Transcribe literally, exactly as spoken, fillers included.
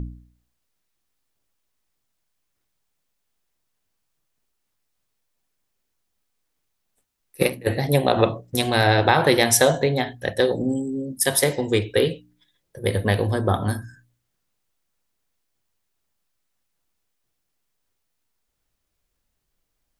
Ok, được đó. Nhưng mà nhưng mà báo thời gian sớm tí nha, tại tớ cũng sắp xếp công việc tí, tại vì đợt này cũng hơi bận á.